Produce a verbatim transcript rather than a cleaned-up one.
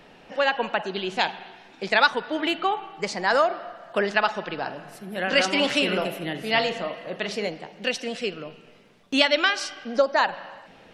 pueda compatibilizar el trabajo público de senador con el trabajo privado. Señora Restringirlo. Ramos, finalizo, eh, Presidenta. Restringirlo. Y además dotar